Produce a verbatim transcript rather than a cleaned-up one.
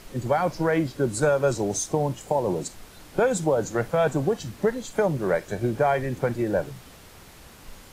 into outraged observers or staunch followers. Those words refer to which British film director who died in twenty eleven?